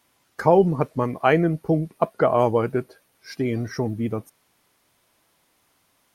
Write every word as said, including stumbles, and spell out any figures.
Kaum hat man einen Punkt abgearbeitet, stehen schon wieder